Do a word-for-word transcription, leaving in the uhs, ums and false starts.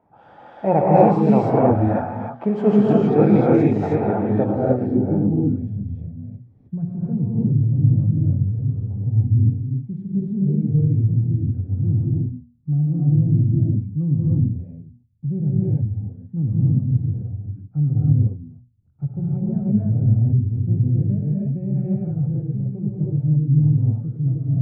Era così strana che il suo sorriso rese la comunità di